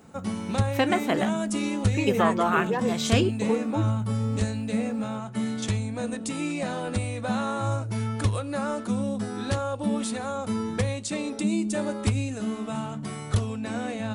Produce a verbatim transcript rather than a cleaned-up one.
فمثلا إذا ضاع منا شيء